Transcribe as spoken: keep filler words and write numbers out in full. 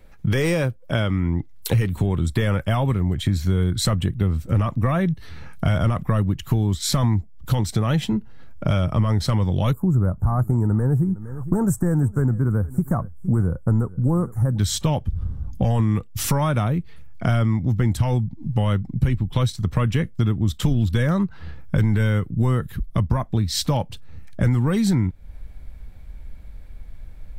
Their um, headquarters down at Alberton, which is the subject of an upgrade, uh, an upgrade which caused some consternation uh, among some of the locals about parking and amenity. We understand there's been a bit of a hiccup with it and that work had to stop on Friday. Um, we've been told by people close to the project that it was tools down and uh, work abruptly stopped. And the reason